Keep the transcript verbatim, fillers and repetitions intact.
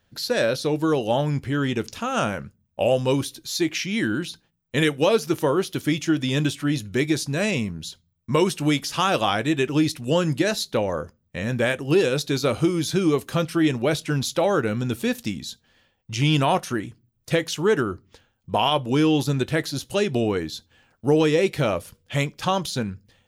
success over a long period of time, almost six years, and it was the first to feature the industry's biggest names. Most weeks highlighted at least one guest star, and that list is a who's who of country and western stardom in the fifties. Gene Autry, Tex Ritter, Bob Wills and the Texas Playboys, Roy Acuff, Hank Thompson,